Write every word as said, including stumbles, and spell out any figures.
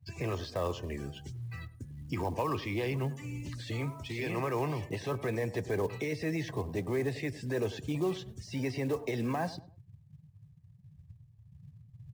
en los Estados Unidos. Y Juan Pablo sigue ahí, ¿no? Sí, sigue el número uno. Es sorprendente, pero ese disco, The Greatest Hits de los Eagles, sigue siendo el más